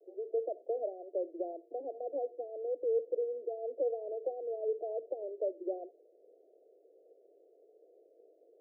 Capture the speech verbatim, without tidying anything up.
जिसे सबको हैरान कर दिया। मोहम्मद हसन ने तेज तरीन जान छुड़वाने का न्यायिक कायम कर दिया।